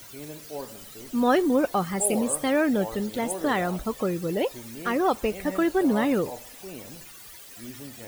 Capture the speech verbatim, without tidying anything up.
মই মোৰ অহা ছেমিষ্টাৰৰ নতুন ক্লাছটো আৰম্ভ কৰিবলৈ আৰু অপেক্ষা কৰিব নোৱাৰো।